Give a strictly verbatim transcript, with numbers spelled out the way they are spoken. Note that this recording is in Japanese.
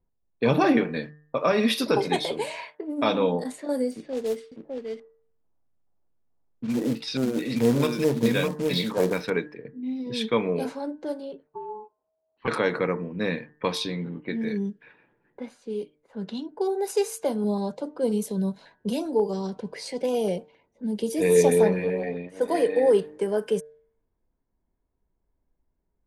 やばいよね。あああいう人たちでしょ。あうん、あ、の、そうです、そうです、そうです。ねいつ、年末の年末年始に買い出されて、うん、いや、しかも、本当に。社会からもね、バッシング受けて。うん。私、そう、銀行のシステムは特にその言語が特殊で、その技術者さんもすごい多いっえてわけ